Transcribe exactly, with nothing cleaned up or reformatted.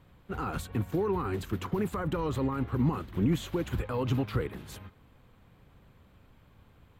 us in four lines for twenty-five dollars a line per month when you switch with eligible trade-ins.